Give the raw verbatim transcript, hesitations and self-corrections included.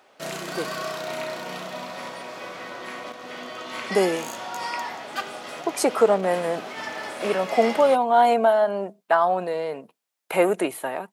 네. 네. 혹시 그러면은 이런 공포 영화에만 나오는 배우도 있어요?